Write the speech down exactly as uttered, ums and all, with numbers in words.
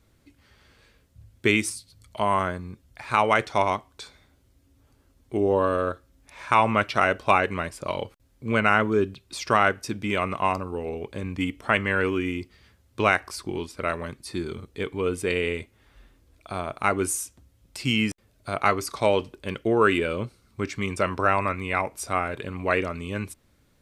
based on how I talked or how much I applied myself. When I would strive to be on the honor roll in the primarily black schools that I went to, it was a, uh, I was teased, uh, I was called an Oreo, which means I'm brown on the outside and white on the inside.